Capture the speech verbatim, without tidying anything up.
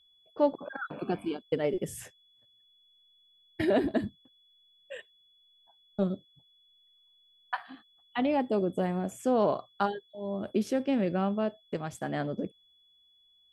高校から部活やってないです。うん、ありがとうございます。そう、あの、一生懸命頑張ってましたね、あの時。